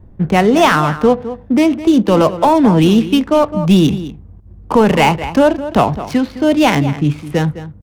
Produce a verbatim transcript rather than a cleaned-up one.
alleato del titolo onorifico di Corrector Totius Orientis.